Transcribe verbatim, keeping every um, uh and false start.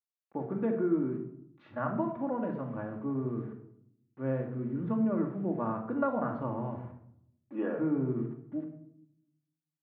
어, 근데 그, 지난번 토론에선가요? 그, 왜 그 윤석열 후보가 끝나고 나서 예. 그